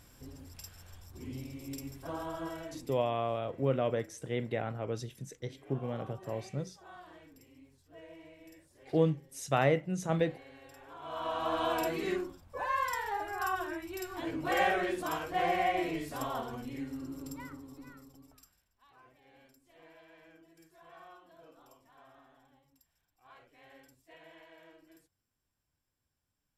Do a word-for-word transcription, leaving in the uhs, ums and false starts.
Store Urlaube extrem gern habe. Also, ich finde es echt cool, wenn man einfach draußen ist. Und zweitens haben wir Are you? Where are you? And where is my place on you? I can stand this ground a long time. I can stand this